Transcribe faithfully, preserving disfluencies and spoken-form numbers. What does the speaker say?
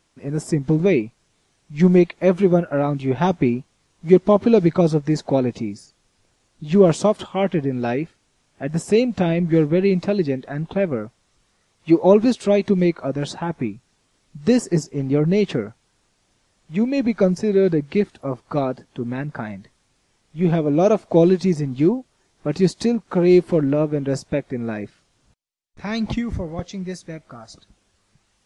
in a simple way. You make everyone around you happy. You're popular because of these qualities. You are soft-hearted in life. At the same time, you're very intelligent and clever. You always try to make others happy. This is in your nature. You may be considered a gift of God to mankind. You have a lot of qualities in you, but you still crave for love and respect in life. Thank you for watching this webcast.